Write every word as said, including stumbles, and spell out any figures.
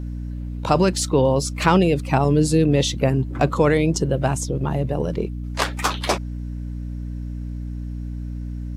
Public Schools, County of Kalamazoo, Michigan, according to the best of my ability.